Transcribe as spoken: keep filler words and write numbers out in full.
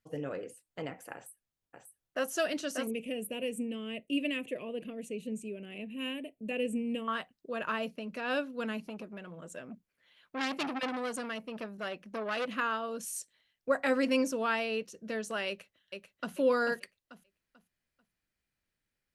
the noise and excess. That's so interesting That's, because that is not, even after all the conversations you and I have had, that is not what I think of when I think of minimalism. When I think of minimalism, I think of like the White House where everything's white. There's like, like a fork,